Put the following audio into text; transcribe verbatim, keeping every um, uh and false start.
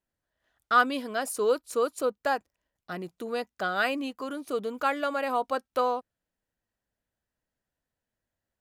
आमी हांगां सोद सोद सोदतात आनी तुवें कांय न्ही करून सोदून काडलो मरे हो पत्तो?